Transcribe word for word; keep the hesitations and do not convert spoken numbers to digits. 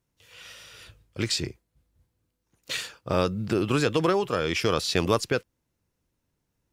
Алексей. Друзья, доброе утро еще раз всем. двадцать пятое